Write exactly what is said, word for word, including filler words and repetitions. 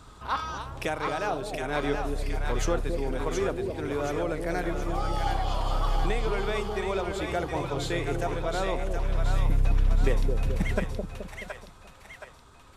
Que ha regalado ese Canario. Por suerte tuvo mejor vida, porque usted no le iba a dar bola al Canario. Negro el veinte, bola musical Juan José. ¿Está preparado? Bien.